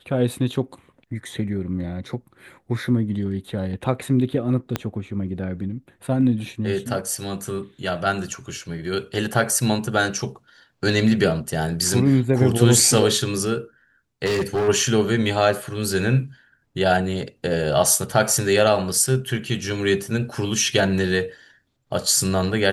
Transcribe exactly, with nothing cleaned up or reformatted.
hikayesine çok yükseliyorum ya. Çok hoşuma gidiyor hikaye. Taksim'deki anıt da çok hoşuma gider benim. Sen ne E, düşünüyorsun? Taksim Anıtı ya ben de çok hoşuma gidiyor. Hele Taksim Anıtı ben çok önemli bir anıt yani. Bizim Frunze ve Kurtuluş Voroshilov. Savaşımızı, evet, Voroshilov ve Mihail Frunze'nin yani e, aslında Taksim'de yer alması Türkiye Cumhuriyeti'nin kuruluş genleri açısından da